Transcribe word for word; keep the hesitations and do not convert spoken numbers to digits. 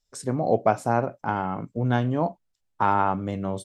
extremo o pasar a un año a menos